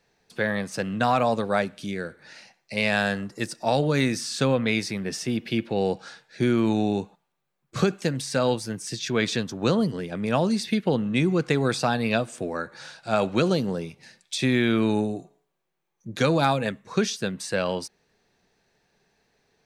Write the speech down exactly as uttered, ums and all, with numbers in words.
experience and not all the right gear. And it's always so amazing to see people who put themselves in situations willingly. I mean, all these people knew what they were signing up for uh, willingly to go out and push themselves